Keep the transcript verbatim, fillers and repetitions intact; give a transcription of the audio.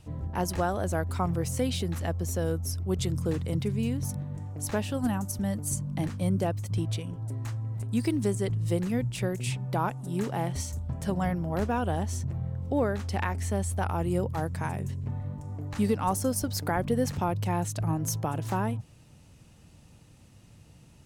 as well as our Conversations episodes, which include interviews, special announcements, and in-depth teaching. You can visit vineyard church dot U S to learn more about us or to access the audio archive. You can also subscribe to this podcast on Spotify,